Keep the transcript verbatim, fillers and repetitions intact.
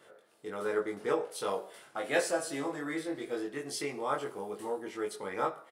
you know, that are being built. So I guess that's the only reason, because it didn't seem logical with mortgage rates going up